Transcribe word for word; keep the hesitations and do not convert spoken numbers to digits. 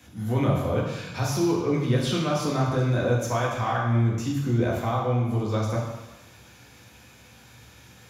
Wundervoll. Hast du irgendwie jetzt schon was so nach den, äh, zwei Tagen Tiefkühlerfahrung, wo du sagst: „Da“